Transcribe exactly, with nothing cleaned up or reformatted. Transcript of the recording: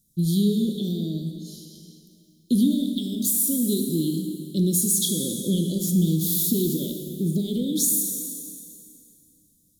You are, you are absolutely, and this is true, one of my favorite writers